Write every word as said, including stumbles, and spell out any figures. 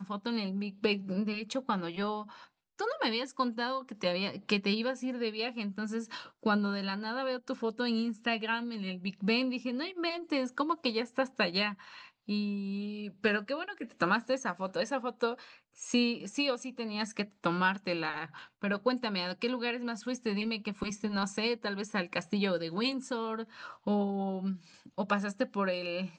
foto en el Big Ben. De hecho, cuando yo, tú no me habías contado que te había, que te ibas a ir de viaje, entonces cuando de la nada veo tu foto en Instagram en el Big Ben, dije, no inventes, ¿cómo que ya está hasta allá? Y, pero qué bueno que te tomaste esa foto. Esa foto sí, sí o sí tenías que tomártela. Pero cuéntame, ¿a qué lugares más fuiste? Dime que fuiste, no sé, tal vez al castillo de Windsor o, o pasaste por el,